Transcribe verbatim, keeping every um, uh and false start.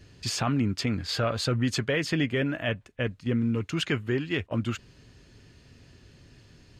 sammenligne tingene. Så, så vi er tilbage til igen, at, at jamen, når du skal vælge, om du